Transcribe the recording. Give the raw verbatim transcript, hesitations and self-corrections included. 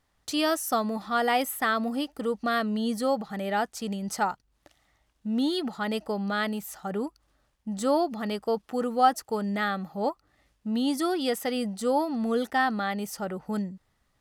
राष्ट्रिय समूहलाई सामूहिक रूपमा मिजो भनेर चिनिन्छ, मी भनेको मानिसहरू, जो भनेको पूर्वजको नाम हो, मिजो यसरी जो मूलका मानिसहरू हुन्।